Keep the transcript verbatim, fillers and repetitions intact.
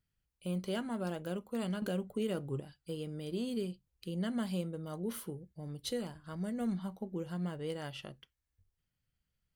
Ente y'amabara garikwera n'agarikwiragura eyemereire eine amahembe magufu, omukira hamwe n'omuhaka oguriho amabeere ashatu.